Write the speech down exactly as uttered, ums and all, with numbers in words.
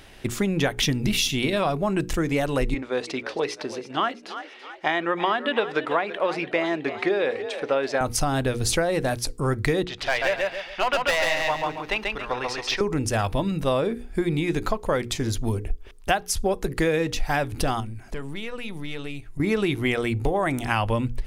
Fringe action this year, I wandered through the Adelaide University cloisters at night and reminded of the great Aussie band The Gurge. For those outside of Australia, that's Regurgitator. Not a band one would think would release a children's album, though who knew the Cockroaches would? That's what The Gurge have done. The really, really, really, really boring album